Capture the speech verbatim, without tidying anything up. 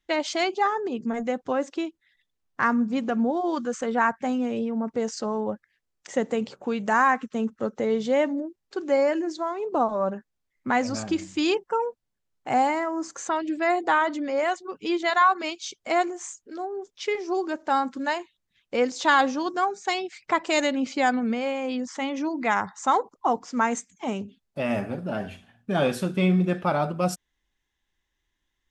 é cheio de amigo, mas depois que a vida muda, você já tem aí uma pessoa que você tem que cuidar, que tem que proteger, muito deles vão embora. Mas os que É, ficam é os que são de verdade mesmo, e geralmente eles não te julgam tanto, né? Eles te ajudam sem ficar querendo enfiar no meio, sem julgar. São poucos, mas tem. é verdade. Não, isso eu tenho me deparado